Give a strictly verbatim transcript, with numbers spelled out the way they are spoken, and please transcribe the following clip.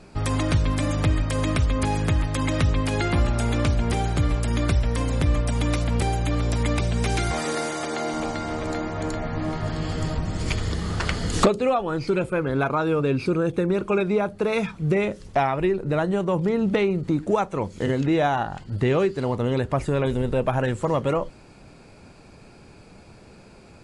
Continuamos en Sur F M, en la radio del sur, de este miércoles día tres de abril del año dos mil veinticuatro. En el día de hoy tenemos también el espacio del Ayuntamiento de Pájara Informa, pero